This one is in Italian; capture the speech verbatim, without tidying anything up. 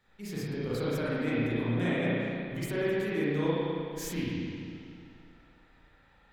E se siete persone sane di mente come me, vi starete chiedendo sì,